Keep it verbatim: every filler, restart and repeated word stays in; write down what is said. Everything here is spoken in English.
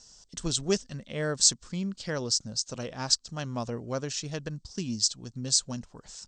It was with an air of supreme carelessness that I asked my mother whether she had been pleased with Miss Wentworth.